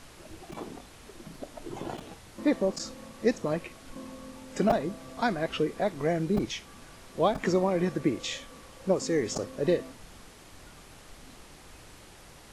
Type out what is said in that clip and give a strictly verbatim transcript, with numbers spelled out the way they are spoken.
Hey folks, it's Mike. Tonight, I'm actually at Grand Beach. Why? Because I wanted to hit the beach. No, seriously, I did.